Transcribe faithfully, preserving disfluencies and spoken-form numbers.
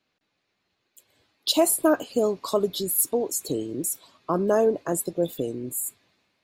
Chestnut Hill College's sports teams are known as the Griffins.